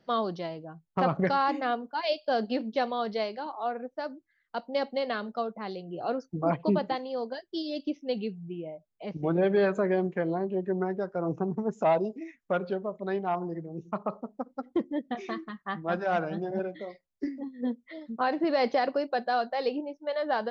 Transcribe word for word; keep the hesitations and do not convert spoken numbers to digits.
जमा हो जाएगा, हाँ अगर सबका नाम का एक गिफ्ट जमा हो जाएगा और सब अपने अपने नाम का उठा लेंगे और उस, उसको भाई पता नहीं होगा कि ये किसने गिफ्ट दिया है, ऐसे। मुझे भी ऐसा गेम खेलना है, क्योंकि मैं क्या करूंगा ना, मैं सारी पर्चियों पर अपना ही नाम लिख दूंगा। मजे आ जाएंगे मेरे तो। और सिर्फ एचआर को ही पता होता है, लेकिन इसमें ना ज्यादा